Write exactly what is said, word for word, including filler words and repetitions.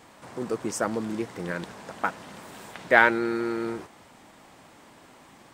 untuk bisa memilih dengan tepat. Dan